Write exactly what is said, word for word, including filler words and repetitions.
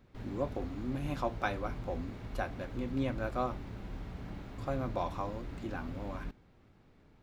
หรือว่าผมไม่ให้เขาไปวะผมจัดแบบเงียบๆแล้วก็ค่อยมาบอกเขาทีหลังว่าวะ